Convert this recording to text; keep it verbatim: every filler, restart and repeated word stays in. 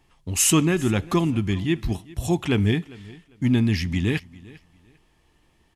On sonnait de la corne de bélier pour proclamer une année jubilaire.